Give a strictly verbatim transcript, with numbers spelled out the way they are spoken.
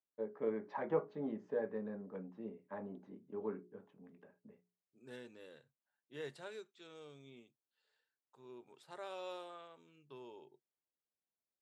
그 그 자격증이 있어야 되는 건지 아닌지 요걸 여쭙니다. 네. 네네. 예 자격증이 그 뭐 사람도